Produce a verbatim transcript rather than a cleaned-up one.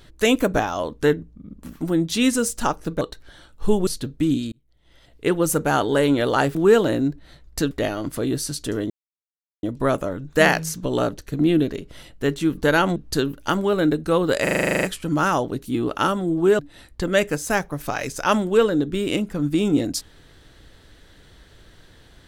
think about that when Jesus talked about who was to be, it was about laying your life willing to down for your sister and your brother. That's mm-hmm. beloved community. That you that I'm to I'm willing to go the extra mile with you. I'm willing to make a sacrifice. I'm willing to be inconvenienced